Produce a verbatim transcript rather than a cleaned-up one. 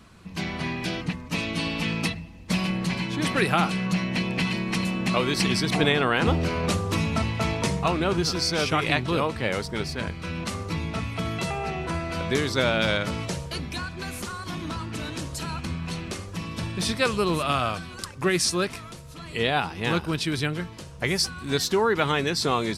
She was pretty hot. Oh, this is this Bananarama? Oh no, this is uh, Shocking the act- Blue. Okay, I was going to say. There's a. She's got a little uh, Grace Slick. Yeah, yeah. Look when she was younger. I guess the story behind this song is